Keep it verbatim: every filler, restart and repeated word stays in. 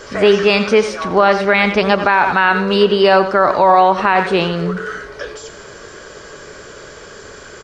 The dentist was ranting about my mediocre oral hygiene.